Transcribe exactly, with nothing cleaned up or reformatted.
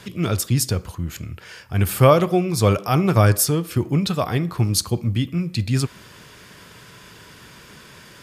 als Riester prüfen. Eine Förderung soll Anreize für untere Einkommensgruppen bieten, die diese